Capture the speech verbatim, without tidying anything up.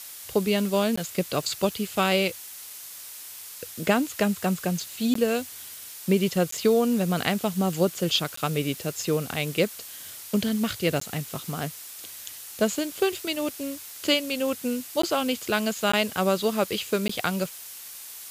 probieren wollen. Es gibt auf Spotify ganz, ganz, ganz, ganz viele Meditationen, wenn man einfach mal Wurzelchakra-Meditation eingibt. Und dann macht ihr das einfach mal. Das sind fünf Minuten, zehn Minuten, muss auch nichts Langes sein, aber so habe ich für mich angefangen,